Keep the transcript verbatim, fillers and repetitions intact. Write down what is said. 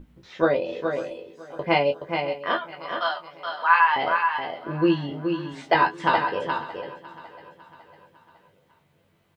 friends. Okay, okay. I don't give a fuck why we we stop talking.